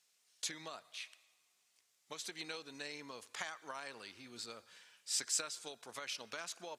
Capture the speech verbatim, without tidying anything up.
too much. Most of you know the name of Pat Riley. He was a successful professional basketball